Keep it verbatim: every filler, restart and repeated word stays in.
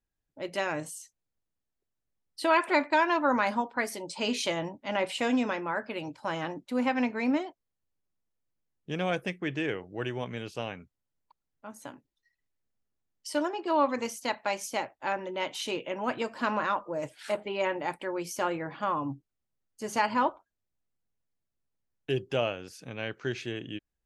It does. So after I've gone over my whole presentation and I've shown you my marketing plan, do we have an agreement? You know, I think we do. Where do you want me to sign? Awesome. So let me go over this step by step on the net sheet and what you'll come out with at the end after we sell your home. Does that help? It does. And I appreciate you